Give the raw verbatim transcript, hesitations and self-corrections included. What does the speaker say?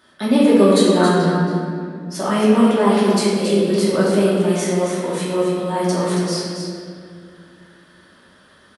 I never go to London, so I am not likely to be able to avail myself of your polite offers.